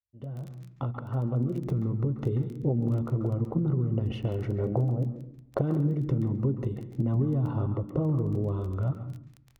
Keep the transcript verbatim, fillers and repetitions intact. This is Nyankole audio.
Akahamba Milton Obote omu mwaka gwa rukumi rwenda nshanju na gumwe kandi Milton Obote nawe yahamba Paulo Muwanga